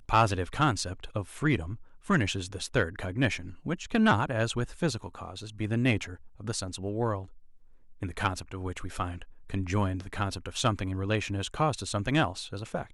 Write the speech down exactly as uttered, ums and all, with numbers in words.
Positive concept of freedom furnishes this third cognition, which cannot, as with physical causes, be the nature of the sensible world, in the concept of which we find conjoined the concept of something in relation as cause to something else as effect.